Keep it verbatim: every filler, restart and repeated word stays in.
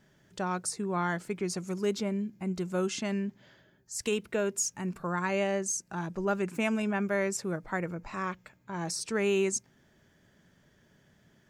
Dogs who are figures of religion and devotion, scapegoats and pariahs, uh, beloved family members who are part of a pack, uh, strays.